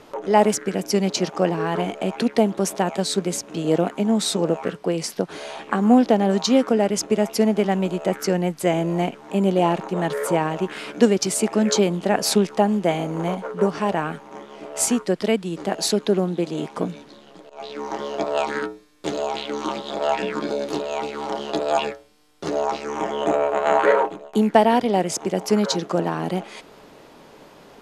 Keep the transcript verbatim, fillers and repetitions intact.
La respirazione circolare è tutta impostata su respiro e non solo per questo, ha molte analogie con la respirazione della meditazione zen e nelle arti marziali, dove ci si concentra sul tanden, lo hara, sito tre dita sotto l'ombelico. Imparare la respirazione circolare